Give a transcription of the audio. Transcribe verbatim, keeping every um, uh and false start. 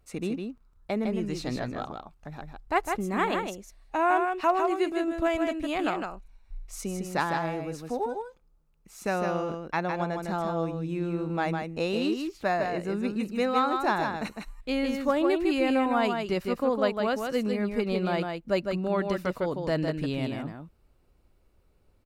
city, city and, a and musician, musician as well. As well. That's, That's nice. nice. Um, um, how, long how long have you been, been playing, playing the piano? piano? Since, Since I was four. So, so I don't, don't want to tell you my, my age, but it's, it's, it's been a long time. time. Is, is playing the piano, piano like difficult? Like, like what's, what's in your opinion like like, like more difficult, difficult than, than the piano? piano?